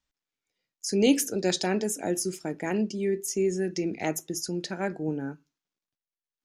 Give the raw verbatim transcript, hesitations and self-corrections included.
Zunächst unterstand es als Suffragandiözese dem Erzbistum Tarragona.